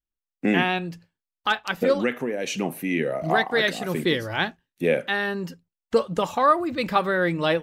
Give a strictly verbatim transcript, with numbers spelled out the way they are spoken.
Mm. And I, I feel like recreational fear. Recreational I, I fear, right? Yeah. And the the horror we've been covering lately